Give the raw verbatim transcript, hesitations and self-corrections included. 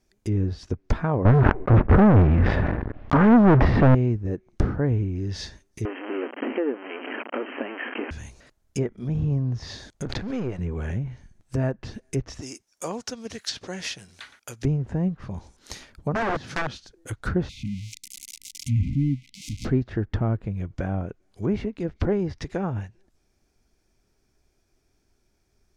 is the power of praise. I would say that praise is the epitome of thanksgiving. It means, to me anyway, that it's the ultimate expression of being thankful. When I was first a Christian, I heard the preacher talking about we should give praise to God.